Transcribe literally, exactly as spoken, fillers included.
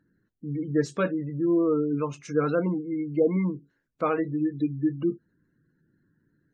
il, il laisse pas des vidéos, euh, genre tu verras jamais une gamine parler de de de, de